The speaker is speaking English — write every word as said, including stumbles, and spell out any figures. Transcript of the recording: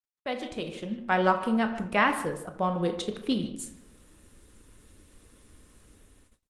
vegetation by locking up the gases upon which it feeds.